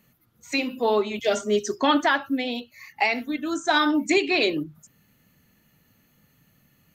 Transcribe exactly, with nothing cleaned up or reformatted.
simple. You just need to contact me and we do some digging.